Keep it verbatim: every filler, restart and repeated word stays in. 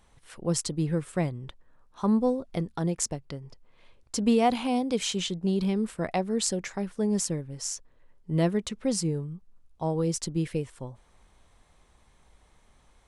was to be her friend, humble and unexpectant, to be at hand if she should need him for ever so trifling a service, never to presume, always to be faithful.